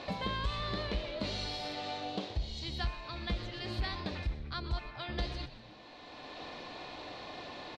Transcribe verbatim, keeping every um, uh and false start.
She's up all night to listen, I'm up all night to